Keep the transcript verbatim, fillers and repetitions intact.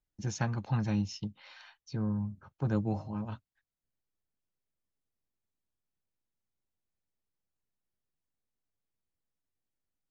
这三个碰在一起，就不得不活了。